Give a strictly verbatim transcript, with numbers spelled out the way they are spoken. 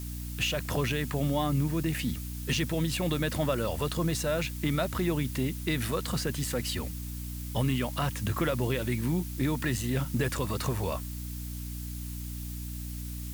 Chaque projet est pour moi un nouveau défi. J'ai pour mission de mettre en valeur votre message et ma priorité est votre satisfaction. En ayant hâte de collaborer avec vous et au plaisir d'être votre voix.